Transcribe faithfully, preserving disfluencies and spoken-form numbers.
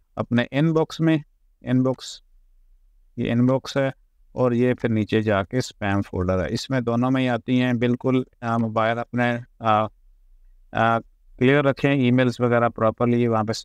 अपने इनबॉक्स में, इनबॉक्स ये इनबॉक्स है और ये फिर नीचे जाके स्पैम फोल्डर है, इसमें दोनों में ही आती हैं। बिल्कुल मोबाइल अपने क्लियर रखें, ईमेल्स वगैरह प्रॉपरली वहाँ पे